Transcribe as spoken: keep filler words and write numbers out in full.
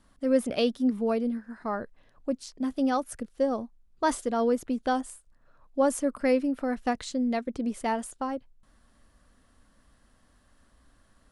There was an aching void in her heart which nothing else could fill. Must it always be thus? Was her craving for affection never to be satisfied?